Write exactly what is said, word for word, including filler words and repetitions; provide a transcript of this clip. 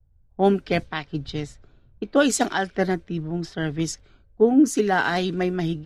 home care packages. Ito ay isang alternatibong service kung sila ay may mahigit